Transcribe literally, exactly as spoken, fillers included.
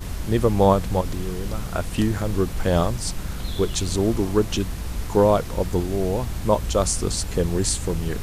Never mind, my dear Emma, a few hundred pounds, which is all the rigid gripe of the law, not justice, can wrest from you.